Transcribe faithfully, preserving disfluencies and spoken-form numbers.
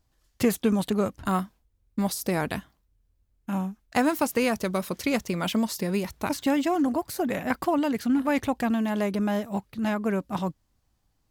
Tills du måste gå upp? Ja, måste göra det. Ja. Även fast det är att jag bara får tre timmar så måste jag veta. Fast jag gör nog också det. Jag kollar liksom, vad är klockan nu när jag lägger mig och när jag går upp. Aha,